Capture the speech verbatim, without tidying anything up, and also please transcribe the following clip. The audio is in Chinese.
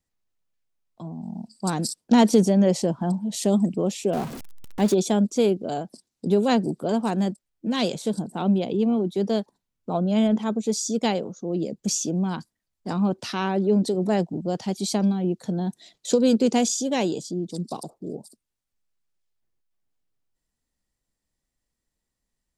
哦，哇，那这真的是很省很多事啊。而且像这个，我觉得外骨骼的话，那那也是很方便，因为我觉得老年人他不是膝盖有时候也不行嘛，然后他用这个外骨骼，他就相当于可能说不定对他膝盖也是一种保护。